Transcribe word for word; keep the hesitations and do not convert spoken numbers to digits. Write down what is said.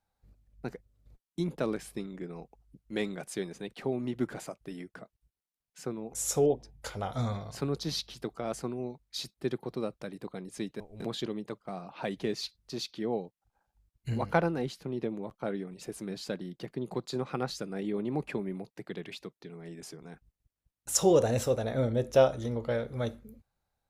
なんか、インタレスティングの面が強いんですね。興味深さっていうか、その、そうかな。その知識とか、その知ってることだったりとかについて、面白みとか背景知識を、うん。わからない人にでもわかるように説明したり、逆にこっちの話した内容にも興味持ってくれる人っていうのがいいですよね。そうだね、そうだね。うん、めっちゃ言語化うまい